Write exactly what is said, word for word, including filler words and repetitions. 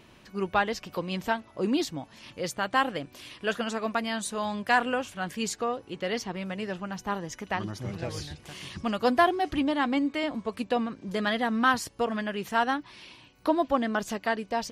grupales que comienzan hoy mismo, esta tarde. Los que nos acompañan son Carlos, Francisco y Teresa. Bienvenidos, buenas tardes. ¿Qué tal? Buenas tardes. Hola, buenas tardes. Bueno, contarme primeramente, un poquito de manera más pormenorizada, ¿cómo pone en marcha Cáritas